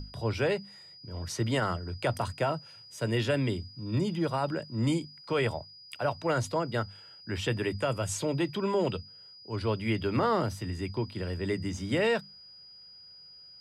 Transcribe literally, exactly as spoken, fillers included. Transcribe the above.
projet. Mais on le sait bien, le cas par cas, ça n'est jamais ni durable ni cohérent. Alors pour l'instant, eh bien, le chef de l'État va sonder tout le monde. Aujourd'hui et demain, c'est les Échos qu'il révélait dès hier.